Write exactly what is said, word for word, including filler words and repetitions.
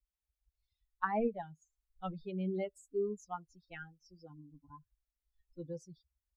All das habe ich in den letzten zwanzig Jahren zusammengebracht, sodass ich